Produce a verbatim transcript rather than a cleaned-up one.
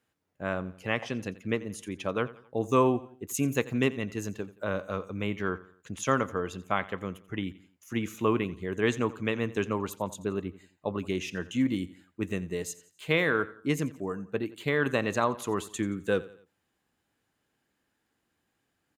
um, connections and commitments to each other, although it seems that commitment isn't a, a, a major concern of hers. In fact, everyone's pretty free-floating here. There is no commitment, there's no responsibility, obligation, or duty within this. Care is important, but it, care then is outsourced to the